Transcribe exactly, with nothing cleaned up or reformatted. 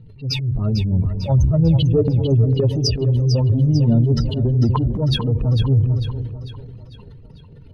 Bien sûr, par exemple, entre un homme qui jette une tasse de café sur une Lamborghini et un autre qui donne des coups de poing sur la peinture.